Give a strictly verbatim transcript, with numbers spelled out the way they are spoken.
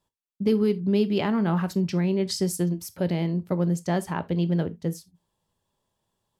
they would maybe, I don't know, have some drainage systems put in for when this does happen, even though it does